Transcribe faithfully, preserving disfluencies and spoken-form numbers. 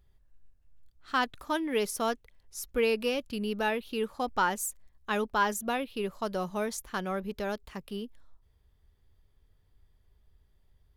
সাতখন ৰেচত স্প্ৰেগে তিনিবাৰ শীৰ্ষ পাঁচ আৰু পাঁচবাৰ শীৰ্ষ দহৰ স্থানৰ ভিতৰত থাকি